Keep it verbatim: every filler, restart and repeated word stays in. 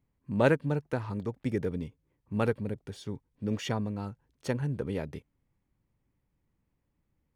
ꯃꯔꯛ ꯃꯔꯛꯇ ꯍꯥꯡꯗꯣꯛꯄꯤꯒꯗꯕꯅꯤ ꯃꯔꯛ ꯃꯔꯛꯇꯁꯨ ꯅꯨꯡꯁꯥ ꯃꯉꯥꯜ ꯆꯪꯍꯟꯗꯕ ꯌꯥꯗꯦ꯫